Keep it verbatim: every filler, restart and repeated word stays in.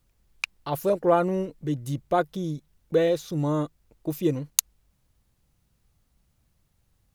Afoe nkorɔnu bedi paki gbɛɛ suma kofie no.